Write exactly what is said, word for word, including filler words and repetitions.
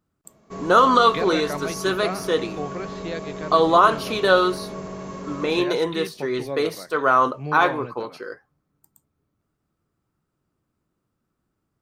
Known locally as the Civic City, Olanchito's main industry is based around agriculture.